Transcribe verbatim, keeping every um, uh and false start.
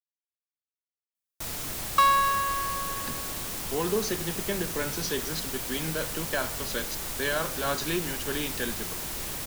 Although significant differences exist between the two character sets, they are largely mutually intelligible.